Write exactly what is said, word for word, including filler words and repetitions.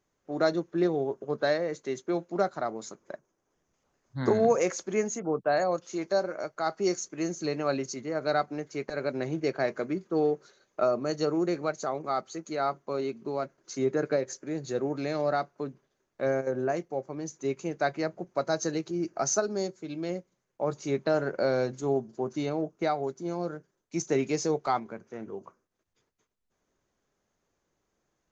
पूरा जो प्ले हो, होता है स्टेज पे वो पूरा खराब हो सकता है। तो वो एक्सपीरियंसिव होता है और थिएटर काफी एक्सपीरियंस लेने वाली चीज है। अगर आपने थिएटर अगर नहीं देखा है कभी तो आ, मैं जरूर एक बार चाहूंगा आपसे कि आप एक दो बार थिएटर का एक्सपीरियंस जरूर लें और आप लाइव परफॉर्मेंस देखें, ताकि आपको पता चले कि असल में फिल्में और थिएटर जो होती हैं वो क्या होती हैं और किस तरीके से वो काम करते हैं लोग।